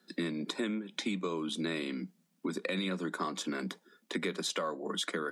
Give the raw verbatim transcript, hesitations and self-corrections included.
in Tim Tebow's name with any other consonant to get a Star Wars character.